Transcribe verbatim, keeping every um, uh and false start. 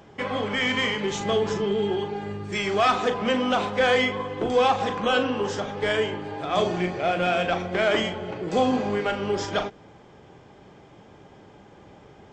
قولي لي مش موجود في واحد منا حكاية وواحد منوش حكاية، أقولك أنا لحكاية وهو منوش لحكاية.